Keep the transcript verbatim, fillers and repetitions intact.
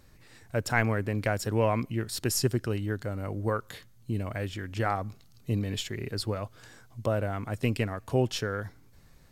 a time where then God said, well, I'm, you're specifically, you're going to work, you know, as your job in ministry as well. But um, I think in our culture,